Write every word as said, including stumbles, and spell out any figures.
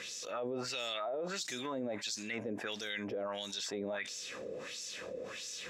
I was uh, I was just Googling like just Nathan Fielder in general and just seeing like